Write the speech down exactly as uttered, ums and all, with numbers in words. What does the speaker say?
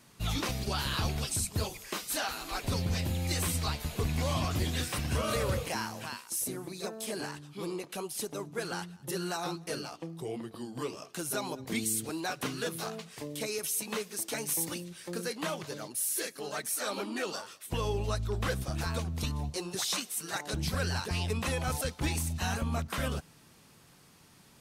Wow, waste no time. I go at this like LeBron in this lyrical serial killer. When it comes to the Rilla, Dilla, I'm illa. Call me gorilla, cause I'm a beast when I deliver. K F C niggas can't sleep, cause they know that I'm sick like salmonella. Flow like a river, go deep in the sheets like a driller. And then I say peace out of my grilla.